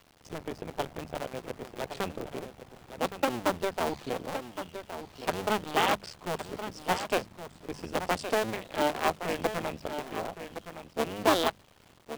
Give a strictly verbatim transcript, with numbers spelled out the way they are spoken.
ఫీజుని కల్పించాలనేటువంటి లక్ష్యంతో మొత్తం budget అవుట్లేలో hundred lakhs course first this is the first time after independence of India వంద